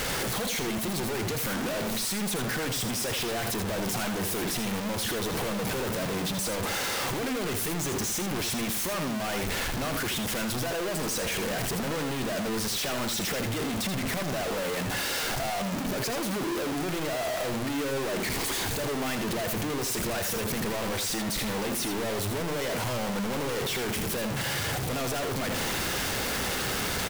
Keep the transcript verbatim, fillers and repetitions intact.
culturally, things are very different. Uh, students are encouraged to be sexually active by the time they're thirteen, and most girls are put on the pill at that age. And so one of the other things that distinguished me from my non-Christian friends was that I wasn't sexually active. Everyone knew that, and there was this challenge to try to get me to become that way. And um, because I was really, uh, living a, a real, like, double-minded life, a dualistic life that I think a lot of our students can relate to, where I was one way at home and one way at church, but then when I was out with my